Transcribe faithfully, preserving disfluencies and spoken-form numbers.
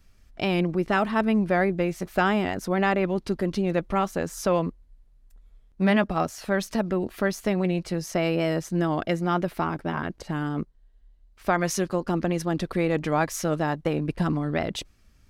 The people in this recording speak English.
And without having very basic science, we're not able to continue the process. So menopause, first taboo, first thing we need to say is no, it's not the fact that um, pharmaceutical companies want to create a drug so that they become more rich.